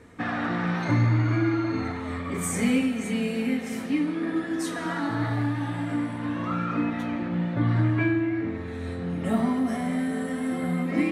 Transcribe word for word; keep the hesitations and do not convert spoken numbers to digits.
It's easy if you try.